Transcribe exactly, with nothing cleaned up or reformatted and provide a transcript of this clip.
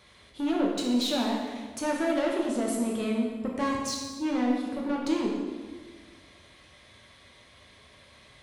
He ought, to be sure, to have read over his lesson again, but that, you know, he could not do.